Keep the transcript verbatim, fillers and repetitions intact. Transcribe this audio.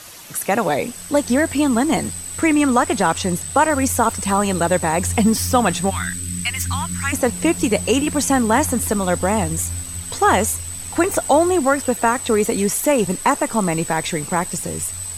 getaway, like European linen, premium luggage options, buttery soft Italian leather bags, and so much more. And it's all priced at fifty to eighty percent less than similar brands. Plus, Quince only works with factories that use safe and ethical manufacturing practices.